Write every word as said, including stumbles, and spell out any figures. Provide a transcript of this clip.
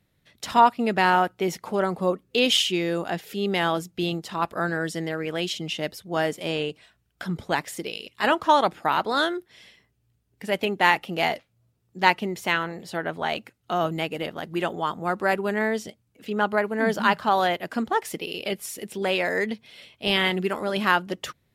talking about this quote unquote issue of females being top earners in their relationships was a complexity. I don't call it a problem because I think that can get, that can sound sort of like, oh, negative. Like we don't want more breadwinners, female breadwinners. Mm-hmm. I call it a complexity. It's, it's layered and we don't really have the tools